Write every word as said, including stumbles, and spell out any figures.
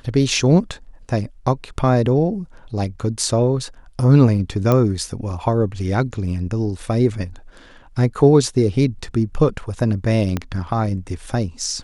To be short, they occupied all, like good souls, only to those that were horribly ugly and ill-favoured. I caused their head to be put within a bag to hide their face.